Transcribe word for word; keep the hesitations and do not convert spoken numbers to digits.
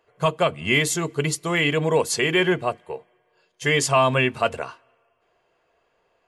각각 예수 그리스도의 이름으로 세례를 받고 죄 사함을 받으라.